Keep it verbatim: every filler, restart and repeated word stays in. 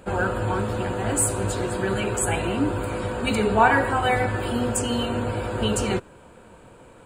work on campus, which is really exciting. We do watercolor, painting, painting